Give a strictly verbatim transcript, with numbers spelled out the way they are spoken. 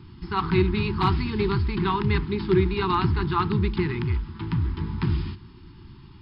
खेलवी गाजी university ground में अपनी सुरीली आवाज का जादू बिखेरेंगे।